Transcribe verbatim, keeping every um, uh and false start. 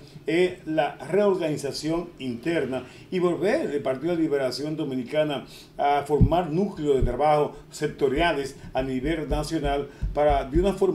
es la reorganización interna y volver el Partido de Liberación Dominicana a formar núcleos de trabajo sectoriales a nivel nacional para de una forma